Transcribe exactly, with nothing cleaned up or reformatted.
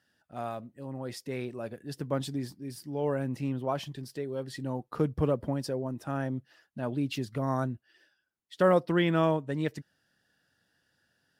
um, Illinois State, like just a bunch of these these lower end teams. Washington State, we obviously know could put up points at one time. Now Leach is gone. Start out three and oh, then you have to